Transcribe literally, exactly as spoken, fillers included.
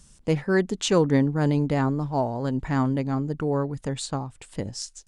They heard the children running down the hall and pounding on the door with their soft fists.